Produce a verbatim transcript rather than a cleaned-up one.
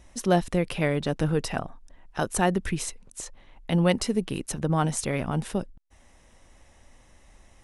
left their carriage at the hotel, outside the precincts, and went to the gates of the monastery on foot.